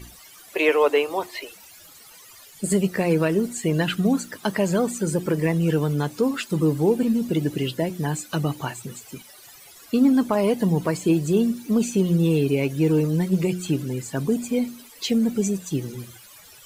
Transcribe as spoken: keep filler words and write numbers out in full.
Природа эмоций. За века эволюции наш мозг оказался запрограммирован на то, чтобы вовремя предупреждать нас об опасности. Именно поэтому по сей день мы сильнее реагируем на негативные события, чем на позитивные.